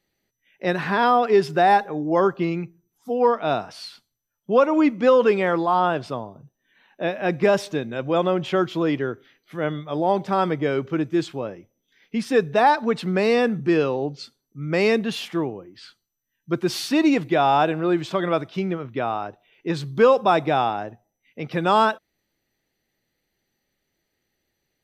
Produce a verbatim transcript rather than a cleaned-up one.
And how is that working for us? What are we building our lives on? Uh, Augustine, a well-known church leader from a long time ago, put it this way. He said, that which man builds, man destroys. But the city of God, and really he was talking about the kingdom of God, is built by God and cannot